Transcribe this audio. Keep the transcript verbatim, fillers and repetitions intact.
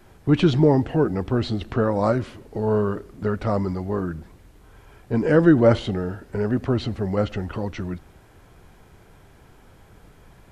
Which is more important, a person's prayer life or their time in the Word? And every Westerner and every person from Western culture would